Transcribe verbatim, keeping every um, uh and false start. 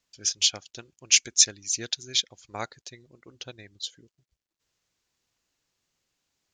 Wirtschaftswissenschaften und spezialisierte sich auf Marketing und Unternehmensführung.